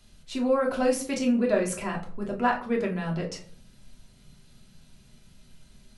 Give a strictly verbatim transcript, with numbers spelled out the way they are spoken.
She wore a close-fitting widow's cap with a black ribbon round it.